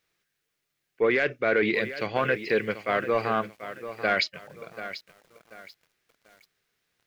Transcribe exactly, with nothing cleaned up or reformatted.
باید برای امتحان ترم فردا هم درس می‌خوندم.